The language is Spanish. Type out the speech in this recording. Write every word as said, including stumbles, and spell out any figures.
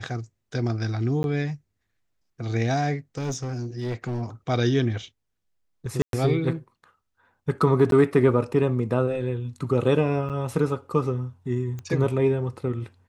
manejar temas de la nube, React, todo eso, y es como para junior. Sí, sí, Igual, es, es como que tuviste que partir en mitad de tu carrera a hacer esas cosas y sí, tenerla ahí demostrable.